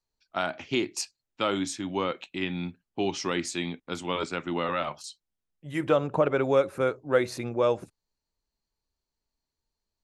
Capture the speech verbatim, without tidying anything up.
uh, hit those who work in horse racing as well as everywhere else. You've done quite a bit of work for Racing Wealth